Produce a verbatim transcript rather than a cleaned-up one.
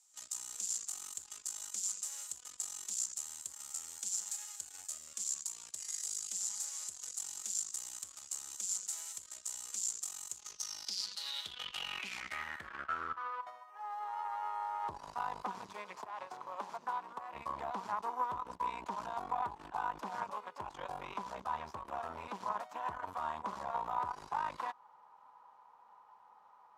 I'm changing status quo, but not letting go. Now the world is being torn apart. A terrible catastrophe, played by your sympathy. What a terrifying world of art. I can't